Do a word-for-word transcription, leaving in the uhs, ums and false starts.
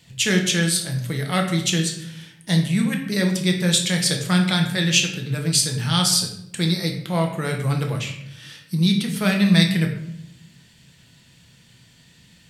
churches and for your outreaches. And you would be able to get those tracts at Frontline Fellowship at Livingston House at twenty-eight Park Road, Rondebosch. You need to phone and make an